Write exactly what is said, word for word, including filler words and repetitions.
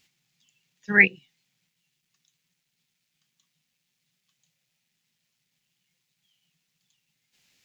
three,